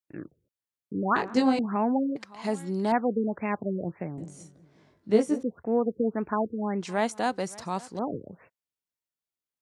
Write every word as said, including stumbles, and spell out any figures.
Not doing homework has never been a capital offense. This is the school to prison pipeline dressed up as tough love.